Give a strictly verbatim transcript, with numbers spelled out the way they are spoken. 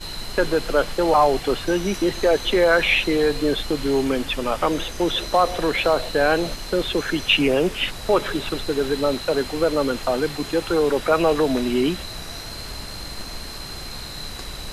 de traseu a autostrăzii este aceeași din studiul menționat. Am spus patru șase ani sunt suficienți, pot fi surse de finanțare guvernamentale, bugetul european al României